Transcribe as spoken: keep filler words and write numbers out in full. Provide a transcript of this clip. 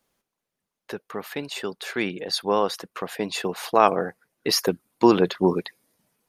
The provincial tree as well as the provincial flower is the bulletwood.